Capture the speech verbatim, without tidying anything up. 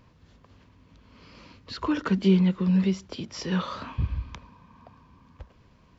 сколько денег в инвестициях